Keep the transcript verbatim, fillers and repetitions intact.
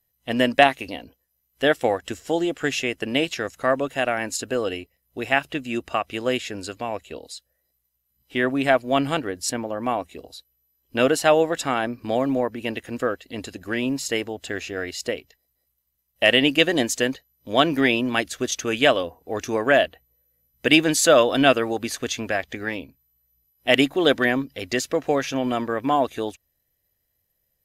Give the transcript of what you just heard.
and then back again. Therefore, to fully appreciate the nature of carbocation stability, we have to view populations of molecules. Here we have one hundred similar molecules. Notice how over time more and more begin to convert into the green stable tertiary state. At any given instant, one green might switch to a yellow or to a red, but even so another will be switching back to green. At equilibrium, a disproportional number of molecules